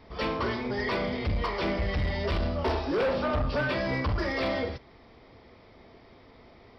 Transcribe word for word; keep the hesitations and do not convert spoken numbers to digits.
bring me. Yes, sir, take me.